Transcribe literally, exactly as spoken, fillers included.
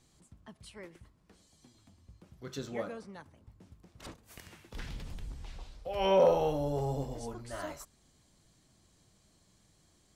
of truth. Which is Here what? Here goes nothing. Oh, nice. So